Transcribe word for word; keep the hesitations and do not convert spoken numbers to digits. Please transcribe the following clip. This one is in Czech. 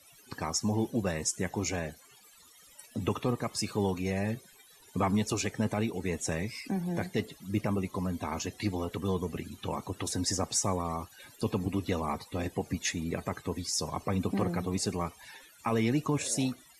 odkaz mohl uvést, jakože doktorka psychologie vám něco řekne tady o věcech, mm-hmm. tak teď by tam byly komentáře, ty vole, to bylo dobrý, to jako to jsem si zapsala, toto budu dělat, to je popičí a tak to víš co. A paní doktorka mm. to vysvětla. Ale jelikož si